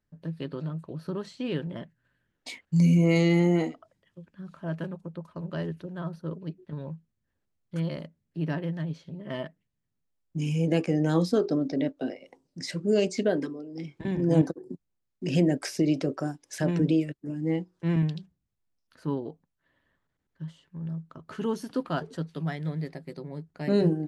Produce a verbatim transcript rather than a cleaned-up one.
だけど、なんか恐ろしいよね。ねえ。な体のこと考えるとな、そう言っても、ね、いられないしね。ねえ、だけど治そうと思ったらやっぱり食が一番だもんね。うんなんか変な薬とかサプリよりはね。うん、うん、そう。私もなんか黒酢とかちょっと前飲んでたけど、もう一回うん